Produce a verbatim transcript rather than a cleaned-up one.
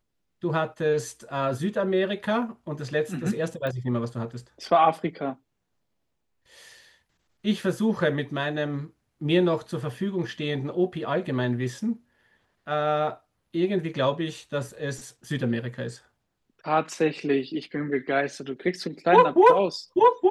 Du hattest äh, Südamerika und das letzte, das Mhm. erste weiß ich nicht mehr, was du hattest. Es war Afrika. Ich versuche mit meinem mir noch zur Verfügung stehenden O P-Allgemeinwissen, äh, irgendwie glaube ich, dass es Südamerika ist. Tatsächlich, ich bin begeistert. Du kriegst so einen kleinen Applaus.